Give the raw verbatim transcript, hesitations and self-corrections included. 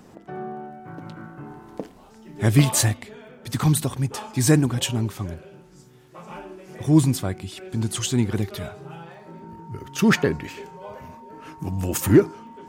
Herr Wilczek, bitte kommst doch mit. Die Sendung hat schon angefangen. Rosenzweig, ich bin der zuständige Redakteur. Zuständig? W- wofür?